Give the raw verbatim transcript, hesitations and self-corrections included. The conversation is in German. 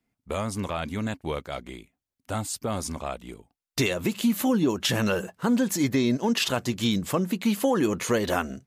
Börsenradio Network A G. Das Börsenradio. Der Wikifolio Channel. Handelsideen und Strategien von Wikifolio Tradern.